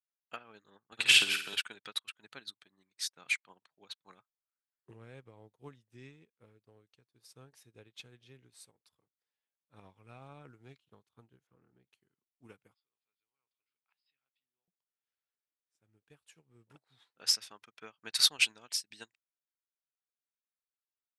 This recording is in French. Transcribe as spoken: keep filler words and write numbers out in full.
Ah ouais, non, OK, je je je connais pas trop, je connais pas les openings et cetera, je suis pas un pro à ce point-là. Ouais, bah, en gros, l'idée, heu, dans E4, E5, c'est d'aller challenger le centre. Alors là, le mec, il est en train de enfin, le mec, heu, ou la personne en face de moi est en train de jouer assez rapidement. Ça me perturbe beaucoup. Ah, ça fait un peu peur, mais de toute façon, en général, c'est bien.